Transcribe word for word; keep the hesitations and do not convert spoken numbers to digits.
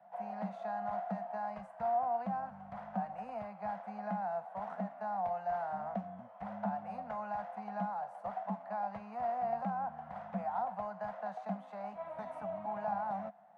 לשנות את ההיסטוריה, אני הגעתי להפוך את העולם. אני נולדתי לעשות פה קריירה, בעבודת השם שיקפצו כולם.